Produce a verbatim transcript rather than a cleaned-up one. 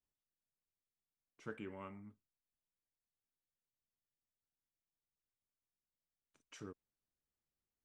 Tricky one. True.